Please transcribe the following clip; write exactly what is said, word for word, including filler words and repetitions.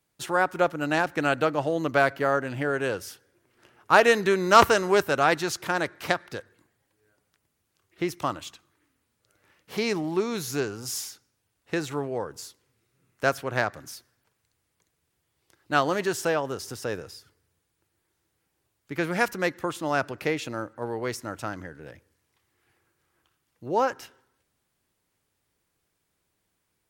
just wrapped it up in a napkin. I dug a hole in the backyard, and here it is. I didn't do nothing with it. I just kind of kept it. He's punished. He loses his rewards. That's what happens. Now, let me just say all this to say this. Because we have to make personal application or, or we're wasting our time here today. What